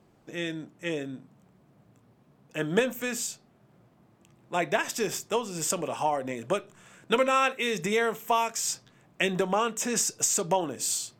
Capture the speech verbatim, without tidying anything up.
in in in Memphis. Like, that's just, those are just some of the hard names. But number nine is De'Aaron Fox and Domantas Sabonis.